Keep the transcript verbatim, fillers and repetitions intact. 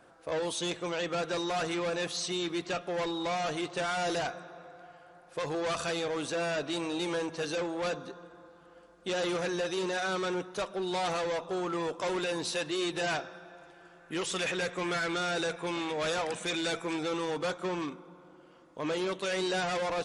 فأوصيكم عباد الله ونفسي بتقوى الله تعالى، فهو خير زاد لمن تزود. يا أيها الذين آمنوا اتقوا الله وقولوا قولا سديدا يصلح لكم أعمالكم ويغفر لكم ذنوبكم، ومن يطع الله ورسوله